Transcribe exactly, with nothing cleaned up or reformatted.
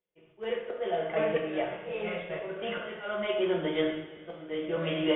Puerto de la Alcaicería, el cortijo de Salomé, que es donde yo, donde yo me